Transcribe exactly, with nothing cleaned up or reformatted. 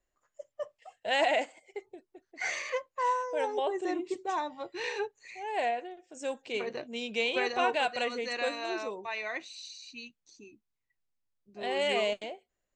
É, era Ai, mó mas era o que triste. dava. É, né? Fazer o O quê? guarda- o Ninguém ia guarda-roupa pagar pra delas gente coisa no era o jogo. maior chique do É, jogo.